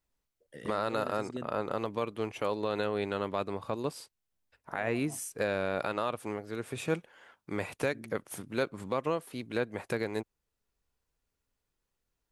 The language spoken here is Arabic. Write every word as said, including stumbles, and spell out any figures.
ما الحوار انا لذيذ جدا. انا انا برضو ان شاء الله ناوي ان انا بعد ما اخلص اه. عايز، آه، انا اعرف ان الماكسيلو فيشل محتاج مم. في بلاد، في بره في بلاد محتاجه ان انت